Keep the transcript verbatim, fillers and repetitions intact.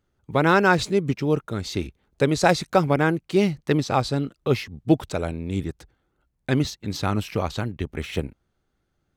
ونان آسہِ نہٕ بِچور کٲنسے تٔمِس آسہِ کانہہ ونان کینہہ تٔمِس آسن ٲشۍ بُکھ ژلان نیٖرِتھ أمِس اِنسانس چھُ آسان ڈپرٮ۪شن۔